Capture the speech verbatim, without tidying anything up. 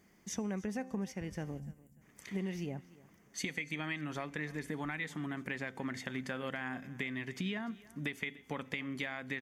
Sou una empresa comercialitzadora d'energia. Sí, efectivament, nosaltres des de Bonària som una empresa comercialitzadora d'energia. De fet, portem ja des